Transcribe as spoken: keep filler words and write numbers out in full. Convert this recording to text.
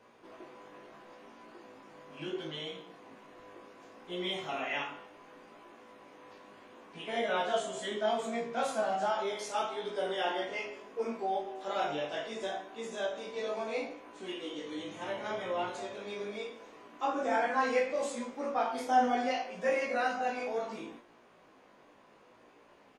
युद्ध में इन्हें हराया। ठीक है, एक राजा सुशील था, उसने दस राजा एक साथ युद्ध करने आ गए थे, उनको हरा दिया था। किस जा, किस जाति के लोगों ने? स्वीडी के। तो ये ध्यान रखना, मेवाड़ क्षेत्र में बनी। अब ध्यान रखना, ये तो शिवपुर पाकिस्तान वाली है, इधर एक राजधानी और थी,